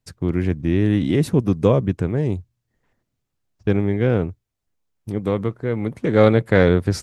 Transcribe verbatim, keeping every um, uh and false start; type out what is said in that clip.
As corujas dele. E esse é o do Dobby também? Se eu não me engano. E o Dobby é muito legal, né, cara?